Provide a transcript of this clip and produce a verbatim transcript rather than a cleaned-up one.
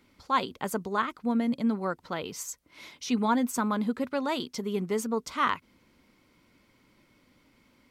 plight as a Black woman in the workplace. She wanted someone who could relate to the invisible tech